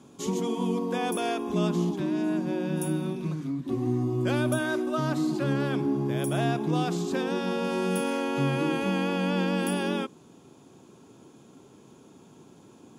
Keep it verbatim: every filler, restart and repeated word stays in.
Шу тебе плащем, тебе плащем, тебе плащем.